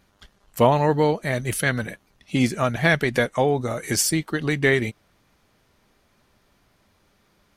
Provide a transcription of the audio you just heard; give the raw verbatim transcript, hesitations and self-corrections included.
Vulnerable and effeminate, he's unhappy that Olga is secretly dating